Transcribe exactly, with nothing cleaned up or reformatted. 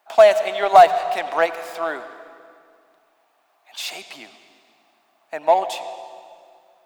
plants in your life can break through and shape you and mold you.